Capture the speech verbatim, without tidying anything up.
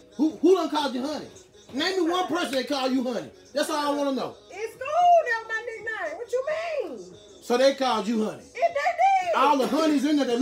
Who who done called you honey? Name me one person that called you honey. That's all I want to know. It's cool. That was my nickname. What you mean? So they called you honey. If they did. All the honeys in there.